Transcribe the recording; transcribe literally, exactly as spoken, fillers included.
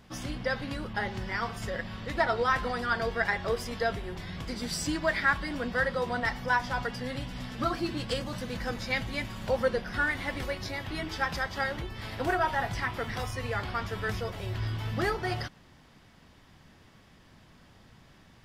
O C W announcer. We've got a lot going on over at O C W. Did you see what happened when Vertigo won that flash opportunity? Will he be able to become champion over the current heavyweight champion, Cha Cha Charlie? And what about that attack from Hell City on Controversial Incorporated? Will they